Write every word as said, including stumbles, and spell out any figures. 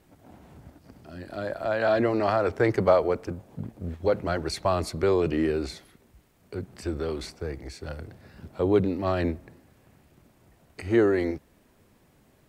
I, I, I don't know how to think about what the what my responsibility is to those things. Uh, I wouldn't mind hearing